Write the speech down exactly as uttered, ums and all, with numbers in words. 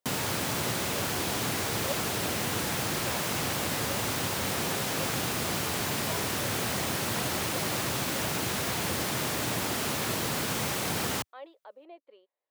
आणि अभिनेत्री